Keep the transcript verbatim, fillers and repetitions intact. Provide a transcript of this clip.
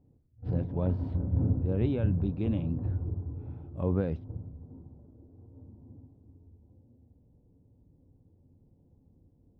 That was the real beginning of it.